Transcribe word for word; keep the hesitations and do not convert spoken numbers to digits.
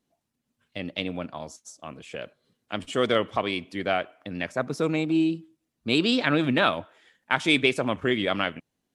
and anyone else on the ship. I'm sure they'll probably do that in the next episode, maybe. Maybe? I don't even know. Actually, based off my preview, I'm not even